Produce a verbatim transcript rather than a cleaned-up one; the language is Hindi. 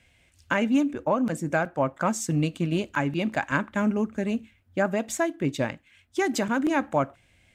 आईवीएम पे और मज़ेदार पॉडकास्ट सुनने के लिए आईवीएम का ऐप डाउनलोड करें या वेबसाइट पे जाएं या जहां भी आप पॉड